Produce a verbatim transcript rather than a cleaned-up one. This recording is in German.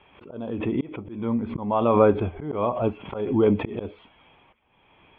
einer L T E-Verbindung ist normalerweise höher als bei U M T S.